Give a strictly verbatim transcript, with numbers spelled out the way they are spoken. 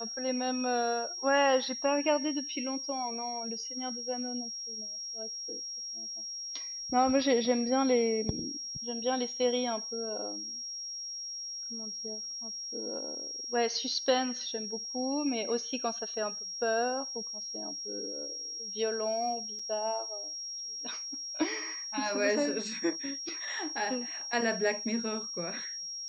Un peu les mêmes. euh, Ouais, j'ai pas regardé depuis longtemps. Non, Le Seigneur des Anneaux non plus. Non, c'est vrai que c'est- ça fait longtemps. Non, moi j'ai- j'aime bien les, j'aime bien les séries un peu, euh, comment dire, un peu, euh, ouais, suspense. J'aime beaucoup, mais aussi quand ça fait un peu peur ou quand c'est un peu euh, violent ou bizarre. euh, j'aime bien. Donc Ah c'est pour ouais, ça. je, je- à, que- à la Black Mirror, quoi.